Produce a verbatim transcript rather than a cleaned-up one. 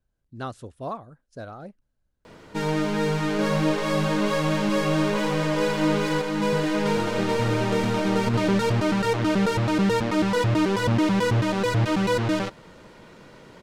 Not so far, said I.